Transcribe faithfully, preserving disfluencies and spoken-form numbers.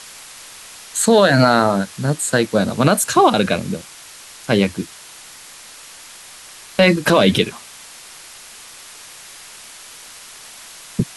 そうやな。夏最高やな。まあ、夏川あるからね、でも。最悪。最悪川いける。